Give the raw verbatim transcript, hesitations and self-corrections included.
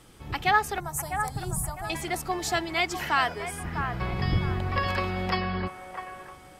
Aquelas formações ali são conhecidas como chaminé de fadas.